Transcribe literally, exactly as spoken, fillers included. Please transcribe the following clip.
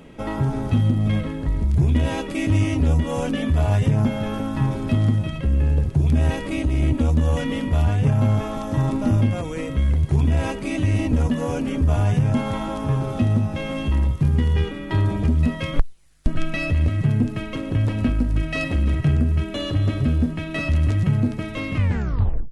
Kumbe akili ndogo ni mbaya, kumbe akili ndogo ni mbaya, mama we, kumbe akili ndogo ni mbaya.